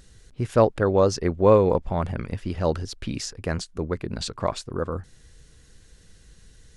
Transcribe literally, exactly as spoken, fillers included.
He felt there was a woe upon him if he held his peace against the wickedness across the river.